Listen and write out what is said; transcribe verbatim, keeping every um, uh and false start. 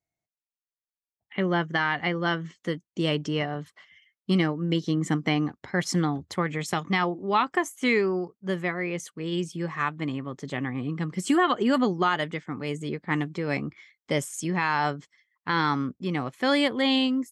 I love that. I love the the idea of, you know, making something personal toward yourself. Now, walk us through the various ways you have been able to generate income, because you have you have a lot of different ways that you're kind of doing this. You have, um, you know, affiliate links,